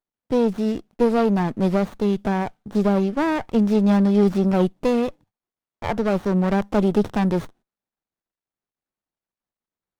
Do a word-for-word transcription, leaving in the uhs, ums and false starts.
ページデザイナー目指していた時代はエンジニアの友人がいて、アドバイスをもらったりできたんです